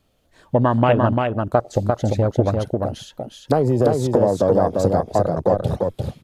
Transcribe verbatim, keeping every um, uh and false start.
oman maailman, maailman katsomuksensa ja kuvansa kanssa. Näin siis Esko Valto ja sekä Arno Kottila.